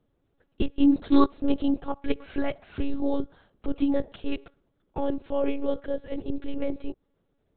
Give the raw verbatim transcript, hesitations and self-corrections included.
It includes making public flat freehold, putting a cap on foreign workers, and implementing